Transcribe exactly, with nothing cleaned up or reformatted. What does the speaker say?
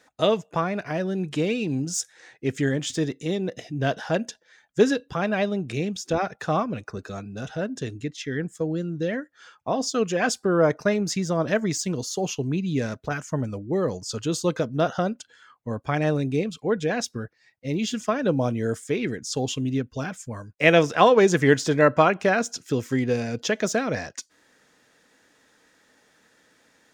of Pine Island Games. If you're interested in Nut Hunt, visit pine island games dot com and click on Nut Hunt and get your info in there. Also, Jasper uh, claims he's on every single social media platform in the world. So just look up Nut Hunt or Pine Island Games or Jasper, and you should find him on your favorite social media platform. And as always, if you're interested in our podcast, feel free to check us out at